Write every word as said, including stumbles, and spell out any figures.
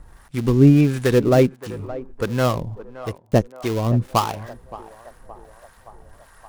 You believe that it lights you, but no, it sets you on fire.